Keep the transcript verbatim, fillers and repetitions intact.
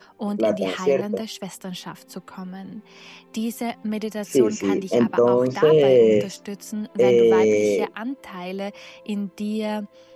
und in die heilende Schwesternschaft zu kommen. Diese Meditation sí, sí. kann dich Entonces, aber auch dabei unterstützen, wenn eh, du weibliche Anteile in dir